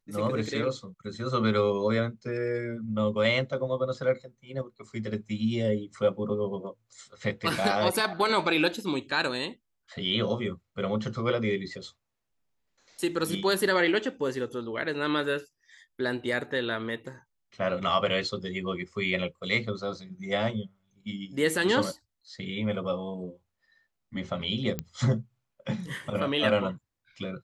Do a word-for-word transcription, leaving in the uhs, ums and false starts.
Dicen No, que es increíble. precioso, precioso, pero obviamente no cuenta como conocer a Argentina porque fui tres días y fue a puro O festejar. sea, bueno, Bariloche es muy caro, ¿eh? Sí, obvio, pero mucho chocolate y delicioso. Sí, pero si Y puedes ir a Bariloche, puedes ir a otros lugares, nada más es plantearte la meta. claro, no, pero eso te digo que fui en el colegio, o sea, hace diez años, y ¿Diez eso me, años? sí, me lo pagó mi familia. Ahora, Familia, ahora no, claro.